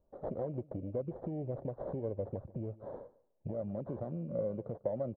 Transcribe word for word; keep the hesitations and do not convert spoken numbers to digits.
Guten Abend, Wer bist du? Was machst du oder was macht ihr? Ja, moin zusammen, äh, Lukas Baumann,